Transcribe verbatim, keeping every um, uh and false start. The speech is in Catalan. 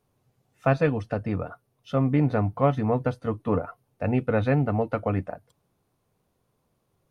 Fase gustativa: són vins amb cos i molta estructura, taní present de molta qualitat.